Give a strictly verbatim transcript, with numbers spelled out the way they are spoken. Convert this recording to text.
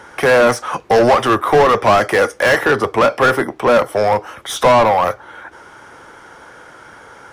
or want to record a podcast, Anchor is a perfect platform to start on.